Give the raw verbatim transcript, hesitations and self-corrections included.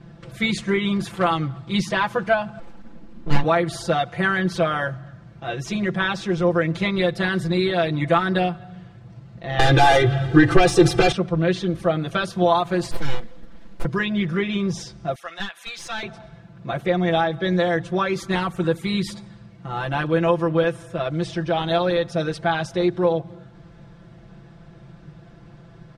Feast greetings from East Africa. My wife's uh, parents are uh, the senior pastors over in Kenya, Tanzania, and Uganda. And I requested special permission from the festival office to bring you greetings uh, from that feast site. My family and I have been there twice now for the feast. Uh, and I went over with uh, Mister John Elliott uh, this past April.